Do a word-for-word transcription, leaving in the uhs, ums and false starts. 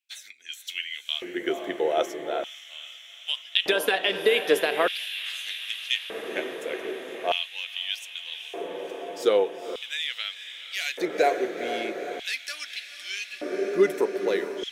is tweeting about it. Because people ask him that. Well, does that, and Nate, does that hurt? Yeah, exactly. Uh, well, if you use the mid-level. So, in any event, yeah, I think that would be, I think that would be good, good for players.